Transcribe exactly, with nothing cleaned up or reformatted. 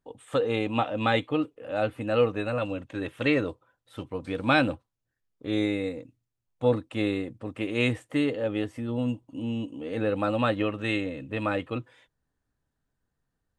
F- eh, Ma- Michael al final ordena la muerte de Fredo, su propio hermano, eh, porque, porque este había sido un, un- el hermano mayor de, de Michael.